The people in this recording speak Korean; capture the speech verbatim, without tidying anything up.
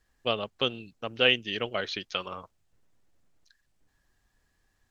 나쁜 남자인지 이런 거 알 수 있잖아.